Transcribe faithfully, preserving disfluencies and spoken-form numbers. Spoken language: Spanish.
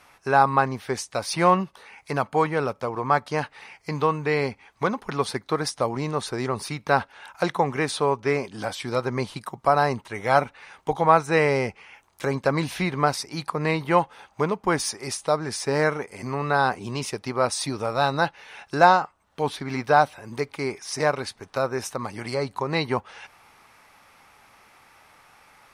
la manifestación en apoyo a la tauromaquia, en donde, bueno, pues los sectores taurinos se dieron cita al Congreso de la Ciudad de México para entregar poco más de treinta mil firmas y con ello, bueno, pues establecer en una iniciativa ciudadana la posibilidad de que sea respetada esta mayoría y con ello